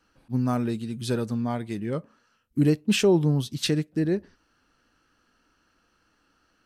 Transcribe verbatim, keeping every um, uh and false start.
Bunlarla ilgili güzel adımlar geliyor. Üretmiş olduğumuz içerikleri